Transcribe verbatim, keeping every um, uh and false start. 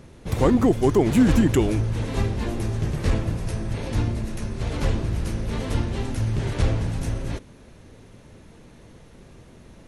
团购活动预定中。